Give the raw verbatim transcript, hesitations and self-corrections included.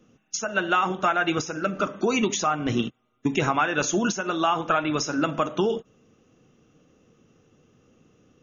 सल्लल्लाहु ताला अलैहि वसल्लम का कोई नुकसान नहीं, क्योंकि हमारे रसूल सल्लल्लाहु ताला अलैहि वसल्लम पर तो